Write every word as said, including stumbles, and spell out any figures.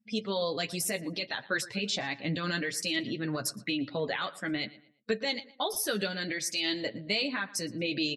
people, like you said, will get that first paycheck and don't understand even what's being pulled out from it, but then also don't understand that they have to maybe